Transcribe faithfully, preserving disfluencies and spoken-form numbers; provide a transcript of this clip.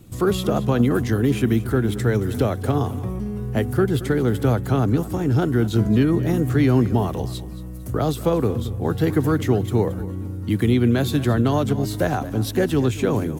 First stop on your journey should be Curtis Trailers dot com. At Curtis Trailers dot com, you'll find hundreds of new and pre-owned models. Browse photos or take a virtual tour. You can even message our knowledgeable staff and schedule a showing